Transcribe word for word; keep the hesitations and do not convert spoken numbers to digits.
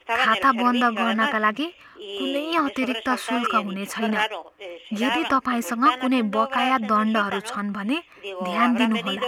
खाता बन्द गर्नका लागि कुनै अतिरिक्त शुल्क हुने छैन। यदि तपाईसँग कुनै बकाया दण्डहरू छन् भने ध्यान दिनुहोला।